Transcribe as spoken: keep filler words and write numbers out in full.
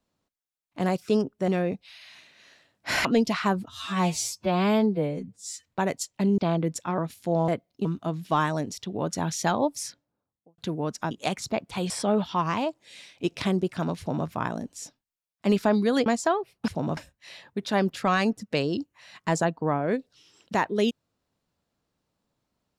And I think that, you know, something to have high standards, but it's and standards are a form of violence towards ourselves, towards our expectations so high, it can become a form of violence. And if I'm really myself, a form of, which I'm trying to be as I grow, that leads